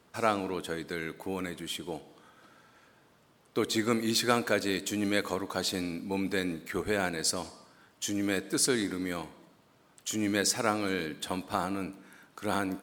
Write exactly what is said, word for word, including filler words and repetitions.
사랑으로 저희들 구원해 주시고 또 지금 이 시간까지 주님의 거룩하신 몸된 교회 안에서 주님의 뜻을 이루며 주님의 사랑을 전파하는 그러한